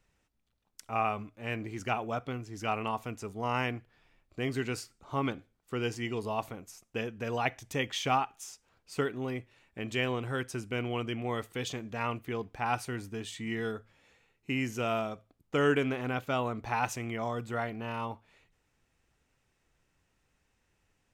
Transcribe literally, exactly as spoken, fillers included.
Um, and he's got weapons. He's got an offensive line. Things are just humming for this Eagles offense. They they like to take shots, certainly. And Jalen Hurts has been one of the more efficient downfield passers this year. He's uh, third in the N F L in passing yards right now.